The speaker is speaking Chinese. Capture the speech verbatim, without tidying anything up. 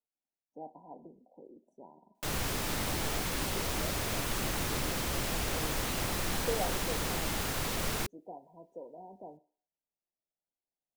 就要把他领回家。虽然说他一直赶他走，但他赶